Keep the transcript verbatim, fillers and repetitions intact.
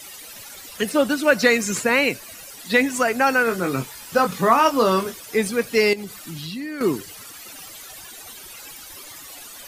And so this is what James is saying. James is like, no, no, no, no, no. The problem is within you.